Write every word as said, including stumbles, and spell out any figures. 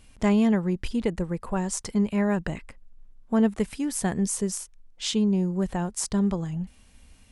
Diana repeated the request in Arabic, one of the few sentences she knew without stumbling.